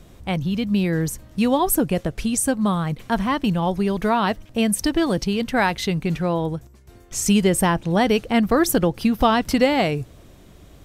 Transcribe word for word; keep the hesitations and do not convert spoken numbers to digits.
and heated mirrors. You also get the peace of mind of having all-wheel drive and stability and traction control. See this athletic and versatile Q five today.